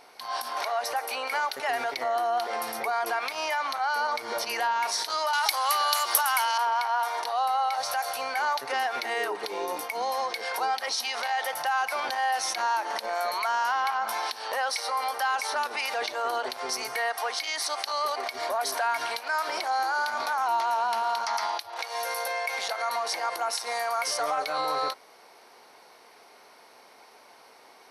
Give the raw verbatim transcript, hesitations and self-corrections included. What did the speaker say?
Mostra que não quer meu toque. Quando a minha mão tira a sua roupa. Mostra que não quer meu corpo. Quando estiver deitado nessa cama. Eu sumo da sua vida, eu juro. Se depois disso tudo mostra que não me ama. Joga a mãozinha pra cima, Salvador.